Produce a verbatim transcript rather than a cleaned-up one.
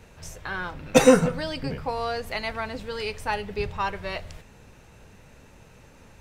Um, it's a really good cause, and everyone is really excited to be a part of it.